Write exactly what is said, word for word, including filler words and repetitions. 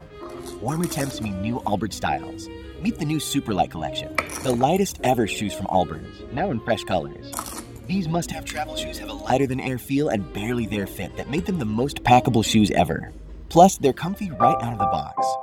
Warmer temps mean new Allbirds styles. Meet the new Superlight collection, the lightest ever shoes from Allbirds, now in fresh colors. These must-have travel shoes have a lighter-than-air feel and barely-there fit that made them the most packable shoes ever. Plus, they're comfy right out of the box.